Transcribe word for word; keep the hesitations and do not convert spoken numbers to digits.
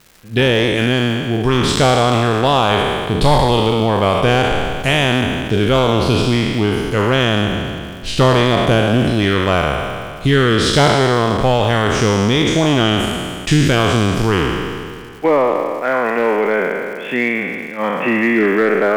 day, and then we'll bring Scott on here live to talk a little bit more about that and the developments this week with Iran starting up that nuclear lab. Here is Scott Ritter on the Paul Harris Show, May twenty-ninth, two thousand three. Well, I don't know what I see on T V or read about